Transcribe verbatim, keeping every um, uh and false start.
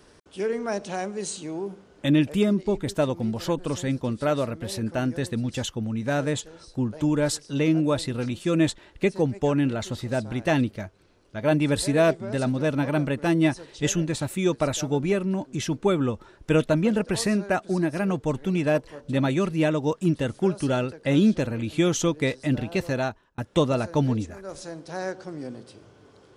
En el tiempo que he estado con vosotros he encontrado a representantes de muchas comunidades, culturas, lenguas y religiones que componen la sociedad británica. La gran diversidad de la moderna Gran Bretaña es un desafío para su gobierno y su pueblo, pero también representa una gran oportunidad de mayor diálogo intercultural e interreligioso que enriquecerá a toda la comunidad.